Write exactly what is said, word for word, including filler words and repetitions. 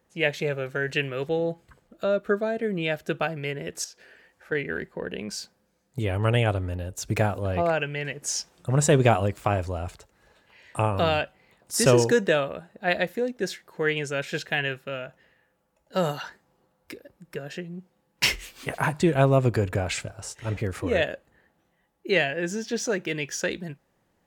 you actually have a Virgin Mobile uh, provider, and you have to buy minutes for your recordings. Yeah, I'm running out of minutes. We got like... All out of minutes. I'm going to say we got like five left. Um, uh, this so, is good, though. I, I feel like this recording is us just kind of uh, uh, g- gushing. Yeah, I, dude, I love a good gush fest. I'm here for yeah. it. Yeah, this is just like an excitement